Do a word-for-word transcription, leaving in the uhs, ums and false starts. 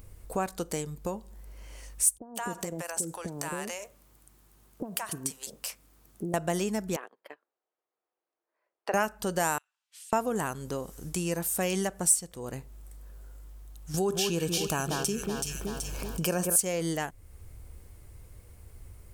Quarto tempo. State per ascoltare Cattivic, la balena bianca, tratto da Favolando di Raffaella Passiatore. Voci recitanti: Graziella